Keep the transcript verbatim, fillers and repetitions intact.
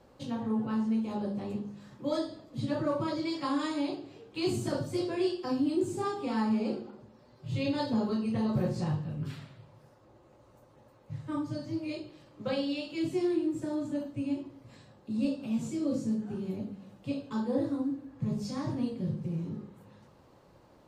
श्रील प्रभुपाद जी ने क्या बताया? वो श्रील प्रभुपाद जी ने कहा है कि सबसे बड़ी अहिंसा क्या है? श्रीमद् भगवद गीता का प्रचार करना। हम सोचेंगे भाई ये कैसे अहिंसा हो सकती है? ये ऐसे हो सकती है कि अगर हम प्रचार नहीं करते हैं,